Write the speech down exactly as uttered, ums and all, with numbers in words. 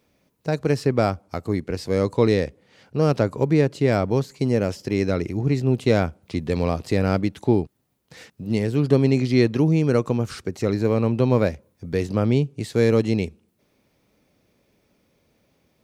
Tak pre seba, ako i pre svoje okolie. No a tak objatia a bosky neraz striedali uhryznutia či demolácia nábytku. Dnes už Dominik žije druhým rokom v špecializovanom domove, bez mamy i svojej rodiny.